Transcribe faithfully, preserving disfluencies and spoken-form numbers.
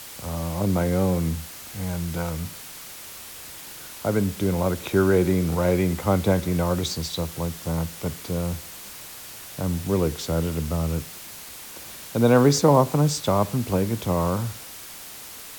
uh, on my own. And um, I've been doing a lot of curating, writing, contacting artists and stuff like that, but uh, I'm really excited about it. And then every so often I stop and play guitar.